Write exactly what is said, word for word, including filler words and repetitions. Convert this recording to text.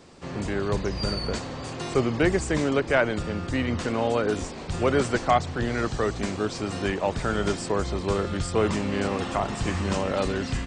can be a real big benefit. So the biggest thing we look at in, in feeding canola is what is the cost per unit of protein versus the alternative sources, whether it be soybean meal or cottonseed meal or others.